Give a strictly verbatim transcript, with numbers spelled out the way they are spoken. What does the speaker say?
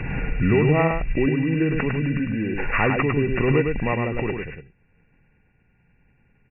লোধা ওই উইলের প্রতিলিপি দিয়ে হাইকোর্টে প্রবেট মামলা করেছেন।